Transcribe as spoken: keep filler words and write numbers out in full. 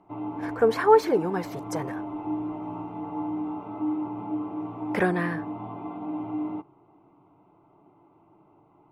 그럼 샤워실을 이용할 수 있잖아. 그러나